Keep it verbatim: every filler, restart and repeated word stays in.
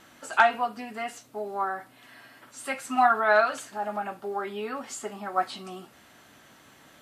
So I will do this for six more rows. I don't want to bore you sitting here watching me